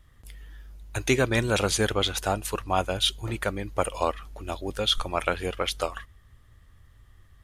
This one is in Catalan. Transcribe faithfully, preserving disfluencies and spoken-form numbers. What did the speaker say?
Antigament les reserves estaven formades únicament per or, conegudes com a reserves d'or.